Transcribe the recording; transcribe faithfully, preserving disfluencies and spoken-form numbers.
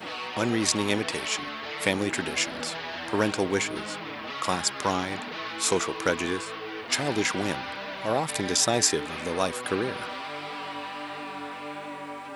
Unreasoning imitation, family traditions, parental wishes, class pride, social prejudice, childish whim are often decisive of the life career.